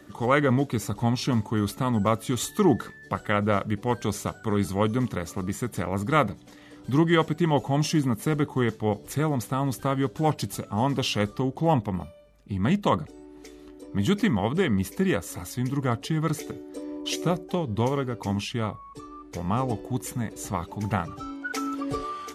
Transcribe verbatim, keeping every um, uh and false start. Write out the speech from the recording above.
Kolega muke sa komšijom koji je u stan ubacio strug, pa kada bi počeo sa proizvodnjom, tresla bi se cela zgrada. Drugi opet imao komšiju iznad sebe koji je po celom stanu stavio pločice, a onda šetao u klompama. Ima i toga. Međutim, ovde je misterija sasvim drugačije vrste. Šta to dovrega komšija pomalo kucne svakog dana?